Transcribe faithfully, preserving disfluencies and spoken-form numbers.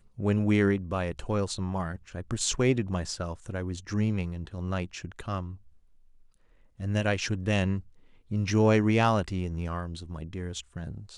When wearied by a toilsome march, I persuaded myself that I was dreaming until night should come, and that I should then enjoy reality in the arms of my dearest friends.